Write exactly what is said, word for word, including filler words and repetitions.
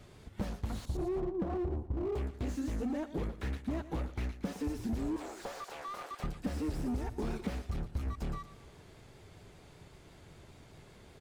This is the network, network. This is the news. This is the network.